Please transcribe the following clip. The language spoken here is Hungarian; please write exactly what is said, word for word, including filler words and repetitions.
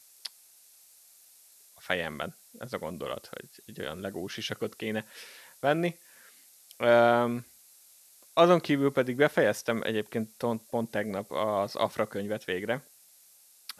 a fejemben ez a gondolat, hogy egy olyan legós sisakot kéne venni. Um, azon kívül pedig befejeztem egyébként pont, pont tegnap az Afra könyvet végre.